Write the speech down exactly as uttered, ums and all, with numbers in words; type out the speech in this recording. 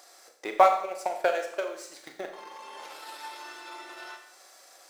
T'es pas con sans faire exprès aussi.